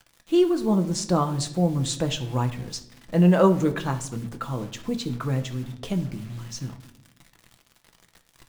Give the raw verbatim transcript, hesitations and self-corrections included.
He was one of the Star's former special writers, and an older classman of the college which had graduated Kennedy and myself.